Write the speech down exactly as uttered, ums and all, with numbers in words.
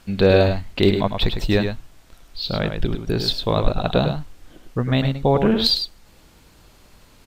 the game object here. So I do this for the other remaining borders.